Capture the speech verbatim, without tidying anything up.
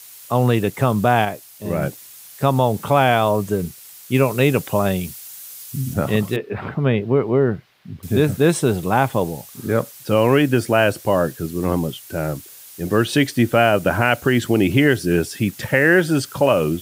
only to come back and right. come on clouds, and you don't need a plane. No. And I mean, we're we're this this is laughable. Yep. So I'll read this last part because we don't have much time. In verse sixty-five, the high priest, when he hears this, he tears his clothes